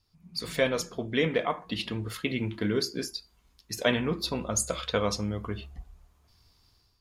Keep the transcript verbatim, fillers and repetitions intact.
Sofern das Problem der Abdichtung befriedigend gelöst ist, ist eine Nutzung als Dachterrasse möglich.